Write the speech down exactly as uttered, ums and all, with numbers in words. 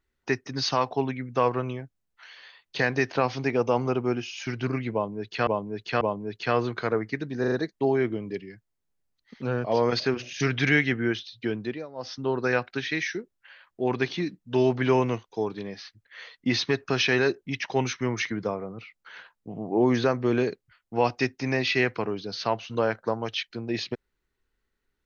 Ettiğinin sağ kolu gibi davranıyor. Kendi etrafındaki adamları böyle sürdürür gibi almıyor. Kâb almıyor, Kâb almıyor. Kazım Karabekir'i bilerek doğuya gönderiyor. Evet. Ama mesela sürdürüyor gibi gö- gönderiyor ama aslında orada yaptığı şey şu. Oradaki Doğu bloğunu koordine etsin. İsmet Paşa ile hiç konuşmuyormuş gibi davranır. O o yüzden böyle Vahdettin'e şey yapar o yüzden. Samsun'da ayaklanma çıktığında İsmet